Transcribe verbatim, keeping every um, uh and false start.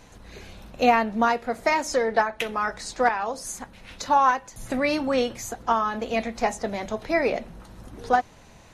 And my professor, Doctor Mark Strauss, taught three weeks on the intertestamental period. Plus